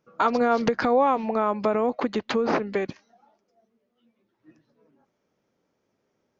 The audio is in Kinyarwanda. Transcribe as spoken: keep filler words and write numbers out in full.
amwambika wa mwambaro wo ku gituza imbere